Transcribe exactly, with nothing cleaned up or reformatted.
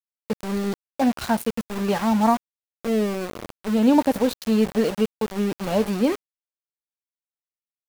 خاصة كتولي عامرة ويعني وما كتبغيش تيد لي برودوي العاديين.